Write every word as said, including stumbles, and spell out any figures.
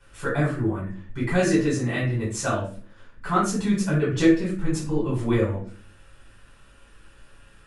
for everyone, because it is an end in itself, constitutes an objective principle of will.